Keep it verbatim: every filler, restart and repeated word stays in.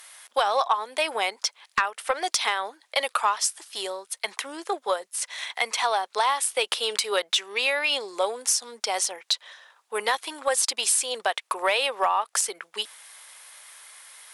Well, on they went, out from the town, and across the fields, and through the woods, until at last they came to a dreary, lonesome desert, where nothing was to be seen but grey rocks and weeds.